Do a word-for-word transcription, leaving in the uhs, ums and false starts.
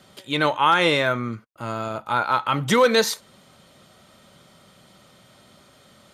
You know, I am, uh, I I I'm doing this